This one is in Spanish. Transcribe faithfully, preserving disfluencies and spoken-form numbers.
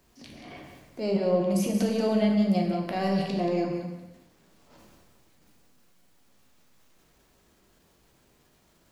Pero me siento yo una niña, ¿no? Cada vez que la veo.